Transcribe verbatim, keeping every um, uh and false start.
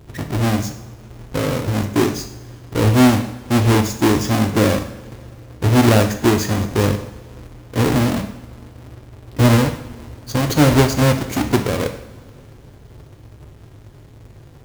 he's, uh, he's this, or he, he hates this, he's that, or he likes this, he's that. And, you know, sometimes that's not the truth about it.